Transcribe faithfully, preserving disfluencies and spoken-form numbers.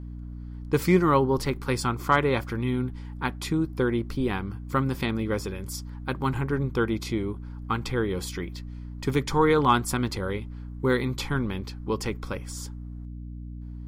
The funeral will take place on Friday afternoon at two thirty p.m. from the family residence at one thirty-two Ontario Street to Victoria Lawn Cemetery, where interment will take place.